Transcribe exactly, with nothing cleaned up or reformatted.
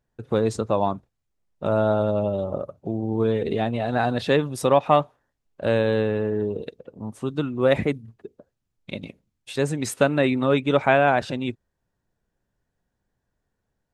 كويسة طبعا. آه ويعني انا انا شايف بصراحة، آه المفروض الواحد يعني مش لازم يستنى ان هو يجيله حالة عشان